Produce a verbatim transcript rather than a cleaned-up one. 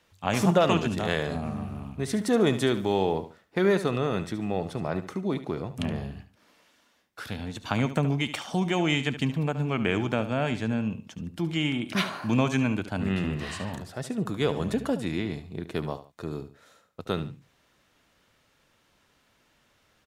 푼다는 거지. 예. 음. 근데 실제로 이제 뭐 해외에서는 지금 뭐 엄청 많이 풀고 있고요. 네. 네. 그래요. 이제 방역 당국이 겨우겨우 이제 빈틈 같은 걸 메우다가 이제는 좀 뚝이 무너지는 듯한 느낌이 돼서 음. 사실은 그게 언제까지 이렇게 막 그 어떤